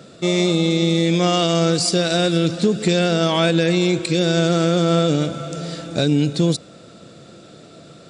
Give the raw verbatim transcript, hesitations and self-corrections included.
ما سألتك عليك أن تصلي